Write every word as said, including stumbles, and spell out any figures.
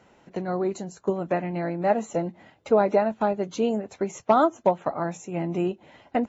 at the Norwegian School of Veterinary Medicine to identify the gene that's responsible for R C N D and